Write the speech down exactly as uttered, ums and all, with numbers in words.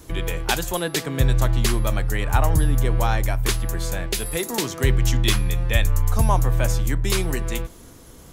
today. I just wanted to come in and talk to you about my grade. I don't really get why I got fifty percent. The paper was great, but you didn't indent. Come on, professor, you're being ridiculous.